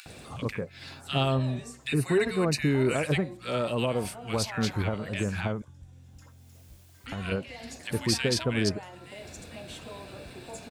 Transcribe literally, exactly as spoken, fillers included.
Okay. Um, if we were to go into, I, I think uh, a lot of Westerners who haven't, again, haven't, that if we say somebody is